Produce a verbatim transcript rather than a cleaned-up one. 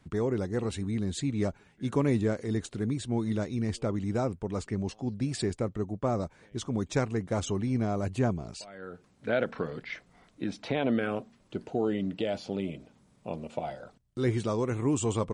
Empeore la guerra civil en Siria y con ella el extremismo y la inestabilidad por las que Moscú dice estar preocupada. Es como echarle gasolina a las llamas. That approach is tantamount to pouring gasoline on the fire. Legisladores rusos